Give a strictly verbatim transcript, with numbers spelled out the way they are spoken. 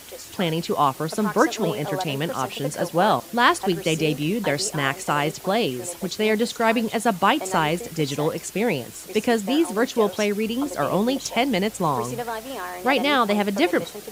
planning to offer some virtual entertainment options as well. Last week, they debuted their snack-sized plays, which they are describing as a bite-sized digital experience, because these virtual play readings are only ten minutes long. Right now, they have a different